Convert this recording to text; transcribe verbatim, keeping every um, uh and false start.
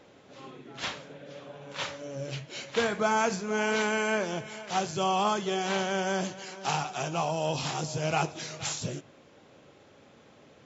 به بزم عزای اعلی حضرت